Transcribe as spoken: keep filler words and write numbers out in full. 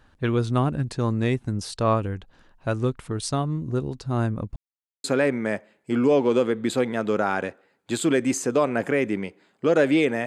It was not until Nathan Stoddard had looked for some little time upon Gerusalemme, il luogo dove bisogna adorare. Gesù le disse: donna, credimi, l'ora viene